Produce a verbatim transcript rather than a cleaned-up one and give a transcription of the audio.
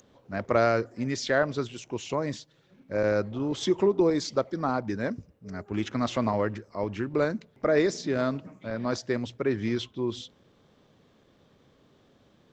né, para iniciarmos as discussões é, do ciclo dois da PNAB, né, a Política Nacional Aldir Blanc. Para esse ano, é, nós temos previstos